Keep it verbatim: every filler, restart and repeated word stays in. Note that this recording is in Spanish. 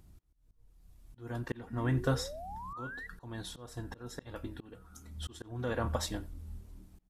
Durante los noventas, Gott comenzó a centrarse en la pintura, su segunda gran pasión.